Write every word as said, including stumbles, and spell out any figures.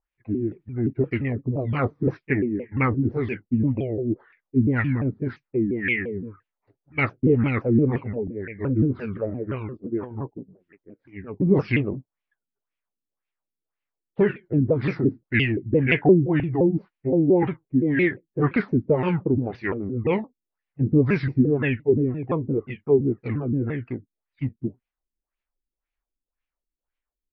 de hecho tenía como más, este, más luces de pinball, tenía más, este, más temas, había una como de Dungeons and Dragons, había una como de casino, algo así, ¿no? Pues, entonces, este, venía con Windows porque creo que se estaban promocionando, entonces hicieron ahí por un completito de tal manera que si tú